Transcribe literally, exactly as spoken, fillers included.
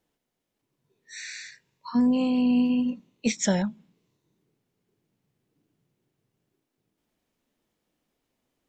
방에 있어요.